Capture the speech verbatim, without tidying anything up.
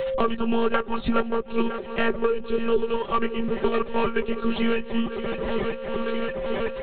আমি তো মজা করছিলাম মাত্র, একবারের জন্য হলো আমি কিন্তু তোমার ফল দেখে খুশি হয়েছি।